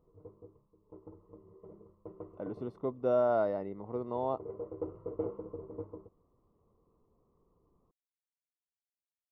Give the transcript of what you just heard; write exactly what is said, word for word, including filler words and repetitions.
الاوسيلوسكوب ده يعني المفروض ان هو